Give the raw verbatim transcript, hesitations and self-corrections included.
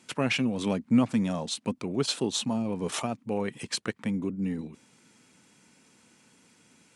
expression was like nothing else but the wistful smile of a fat boy expecting good news.